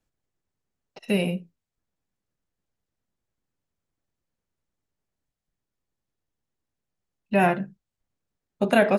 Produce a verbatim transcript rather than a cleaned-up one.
Sí, claro. Otra cosa.